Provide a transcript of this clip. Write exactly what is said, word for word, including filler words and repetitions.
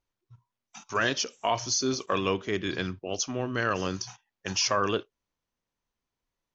Branch offices are located in Baltimore, Maryland and Charlotte,